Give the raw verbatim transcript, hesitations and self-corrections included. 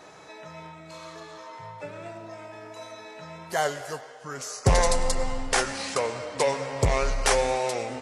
Girl, you press on,